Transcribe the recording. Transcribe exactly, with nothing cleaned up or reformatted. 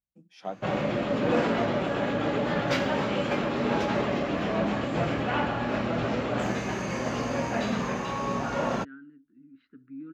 Şarkı. Yani işte biyolojik